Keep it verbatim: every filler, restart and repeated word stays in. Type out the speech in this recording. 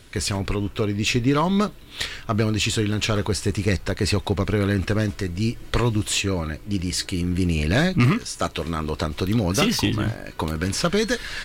che siamo produttori di C D-ROM, abbiamo deciso di lanciare questa etichetta che si occupa prevalentemente di produzione di dischi in vinile, mm-hmm. che sta tornando tanto di moda, sì, come, sì, sì. come ben sapete.